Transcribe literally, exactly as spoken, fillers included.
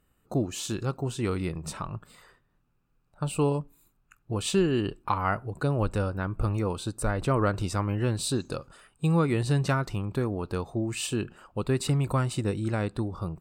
故事，他故事有一点长。他说，我是 R， 我跟我的男朋友是在交友软体上面认识的，因为原生家庭对我的忽视，我对亲密关系的依赖度很